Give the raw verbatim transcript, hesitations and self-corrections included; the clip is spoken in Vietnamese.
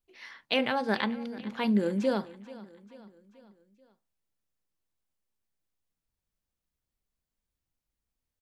Em đã bao giờ ăn khoai nướng chưa?